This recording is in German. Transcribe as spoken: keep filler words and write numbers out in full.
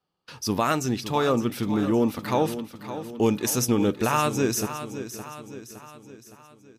so wahnsinnig teuer und wird für Millionen verkauft. Und ist das nur eine Blase? Ist das